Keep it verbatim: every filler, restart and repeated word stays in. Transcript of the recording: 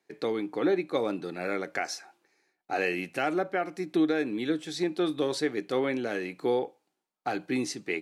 Beethoven, colérico, abandonara la casa. Al editar la partitura en mil ochocientos doce, Beethoven la dedicó al príncipe